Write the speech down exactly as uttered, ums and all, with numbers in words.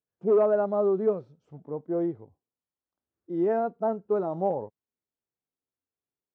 pudo haber amado Dios, su propio Hijo. Y era tanto el amor